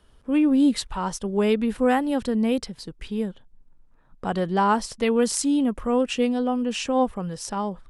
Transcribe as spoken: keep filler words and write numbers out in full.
Three weeks passed away before any of the natives appeared, but at last they were seen approaching along the shore from the south.